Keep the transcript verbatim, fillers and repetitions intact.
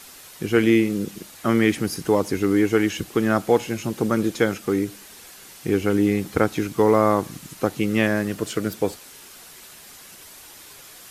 jeżeli, a my mieliśmy sytuację, żeby jeżeli szybko nie napoczniesz, no to będzie ciężko i jeżeli tracisz gola w taki nie, niepotrzebny sposób.